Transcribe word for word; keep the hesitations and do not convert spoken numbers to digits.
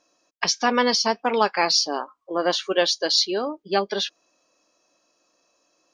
Està amenaçat per la caça, la desforestació i altres problemes.